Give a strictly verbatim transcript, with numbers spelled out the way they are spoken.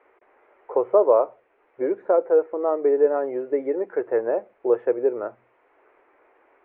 Kosova, Brüksel tarafından belirlenen yüzde yirmi kriterine ulaşabilir mi?